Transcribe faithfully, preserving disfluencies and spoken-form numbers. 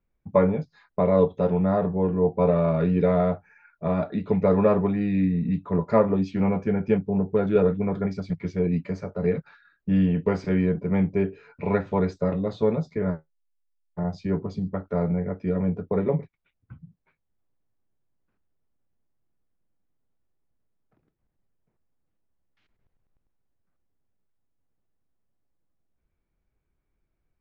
campañas para adoptar un árbol o para ir a, a- y comprar un árbol y, y colocarlo. Y si uno no tiene tiempo, uno puede ayudar a alguna organización que se dedique a esa tarea y pues evidentemente reforestar las zonas que han, han sido pues impactadas negativamente por el hombre.